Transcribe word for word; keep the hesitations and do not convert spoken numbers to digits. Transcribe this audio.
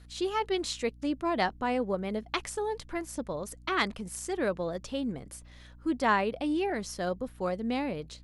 She had been strictly brought up by a woman of excellent principles and considerable attainments, who died a year or so before the marriage.